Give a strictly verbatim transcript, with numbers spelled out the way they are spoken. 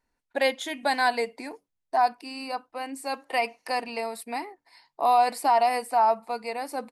spreadsheet बना लेती हूँ ताकि अपन सब ट्रैक कर ले उसमें, और सारा हिसाब वगैरह सब